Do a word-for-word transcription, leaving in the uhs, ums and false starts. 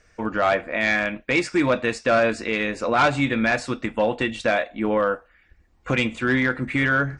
overdrive. And basically what this does is allows you to mess with the voltage that you're putting through your computer